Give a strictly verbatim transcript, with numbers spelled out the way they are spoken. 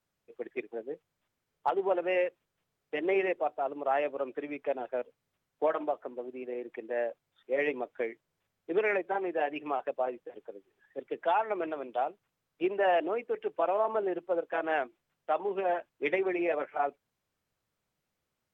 ஏற்படுத்தியிருக்கிறது. அதுபோலவே சென்னையிலே பார்த்தாலும் ராயபுரம், திருவிக நகர், கோடம்பாக்கம் பகுதியிலே இருக்கின்ற ஏழை மக்கள் இவர்களைத்தான் இது அதிகமாக பாதித்திருக்கிறது. இதற்கு காரணம் என்னவென்றால், இந்த நோய் தொற்று பரவாமல் இருப்பதற்கான சமூக இடைவெளியை அவர்களால்